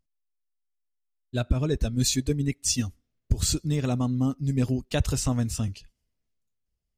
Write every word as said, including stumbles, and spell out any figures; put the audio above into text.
La parole est à Monsieur Dominique Tian, pour soutenir l'amendement numéro quatre cent vingt-cinq.